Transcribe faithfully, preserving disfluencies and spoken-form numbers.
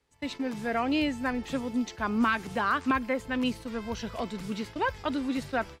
Jesteśmy w Weronie, jest z nami przewodniczka Magda. Magda jest na miejscu we Włoszech od dwudziestu lat. Od dwudziestu lat